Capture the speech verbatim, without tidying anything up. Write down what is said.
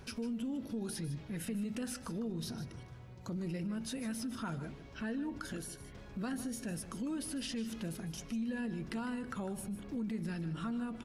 Schon so groß sind, wer findet das großartig? Kommen wir gleich mal zur ersten Frage. Hallo Chris, was ist das größte Schiff, das ein Spieler legal kaufen und in seinem Hangar